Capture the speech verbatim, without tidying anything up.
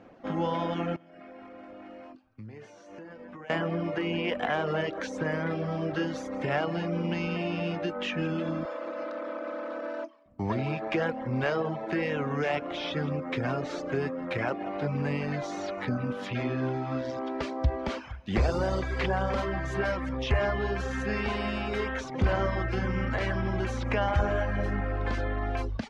War, Mister Brandy Alexander's telling me the truth. We got no direction 'cause the captain is confused. Yellow clouds of jealousy exploding in the sky.